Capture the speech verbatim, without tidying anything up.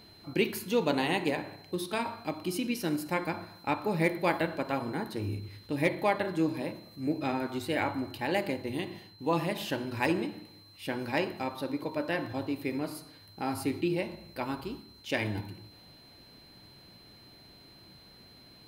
BRICS जो बनाया गया उसका अब किसी भी संस्था का आपको हेडक्वार्टर पता होना चाहिए। तो हेडक्वार्टर जो है जिसे आप मुख्यालय कहते हैं वह है शंघाई में। शंघाई आप सभी को पता है बहुत ही फेमस सिटी है, कहाँ की? चाइना की।